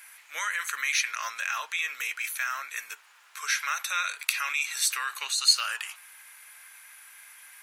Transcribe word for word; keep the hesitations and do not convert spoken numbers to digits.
More information on the Albion may be found in the Pushmata County Historical Society.